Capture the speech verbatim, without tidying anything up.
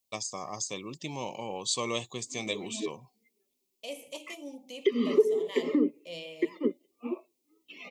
hasta, hasta el último o solo es cuestión de gusto? Es, este es un tip personal. Eh,